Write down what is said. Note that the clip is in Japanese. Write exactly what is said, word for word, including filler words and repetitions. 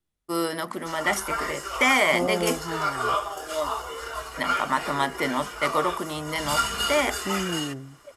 の車出してくれて、で、げなんかまとまって乗って、ご、ろくにんで乗って、うん。